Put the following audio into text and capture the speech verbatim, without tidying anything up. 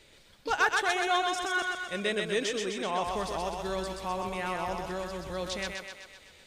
Well, I trained all this time. And then eventually, you know, of course, all the girls were calling me out. All the girls were world champ.